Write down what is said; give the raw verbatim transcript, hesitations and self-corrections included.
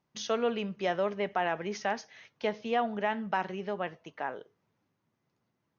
solo limpiador de parabrisas que hacía un gran barrido vertical.